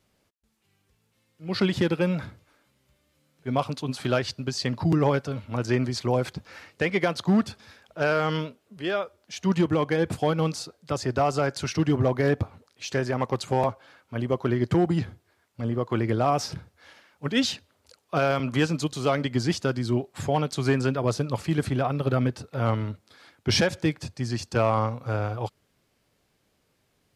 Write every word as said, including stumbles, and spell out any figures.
Muschelig hier drin. Wir machen es uns vielleicht ein bisschen cool heute. Mal sehen, wie es läuft. Ich denke ganz gut. Ähm, wir, Studio Blau-Gelb, freuen uns, dass ihr da seid zu Studio Blau-Gelb. Ich stelle Sie einmal kurz vor. Mein lieber Kollege Tobi, mein lieber Kollege Lars und ich. Ähm, wir sind sozusagen die Gesichter, die so vorne zu sehen sind, aber es sind noch viele, viele andere damit ähm, beschäftigt, die sich da äh, auch